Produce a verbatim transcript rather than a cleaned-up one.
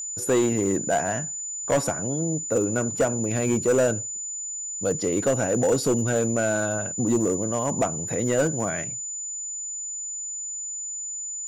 thì đã có sẵn từ năm trăm mười hai gi-ga-bai trở lên, và chị có thể bổ sung thêm uh, dung lượng của nó bằng thẻ nhớ ngoài.